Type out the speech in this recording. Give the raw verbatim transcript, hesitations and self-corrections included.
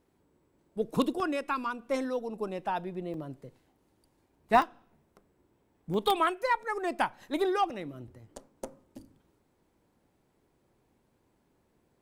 वो खुद को नेता मानते हैं, लोग उनको नेता अभी भी नहीं मानते। क्या? वो तो मानते हैं अपने को नेता, लेकिन लोग नहीं मानते।